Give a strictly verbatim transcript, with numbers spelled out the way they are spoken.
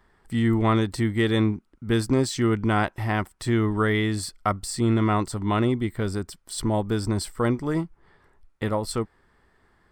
If you wanted to get in business, you would not have to raise obscene amounts of money because it's small business friendly. It also